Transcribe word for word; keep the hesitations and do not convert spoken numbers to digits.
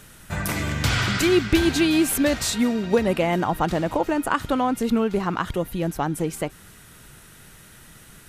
Die Bee Gees mit You Win Again auf Antenne Koblenz achtundneunzig Komma null. Wir haben acht Uhr vierundzwanzig Sekunden.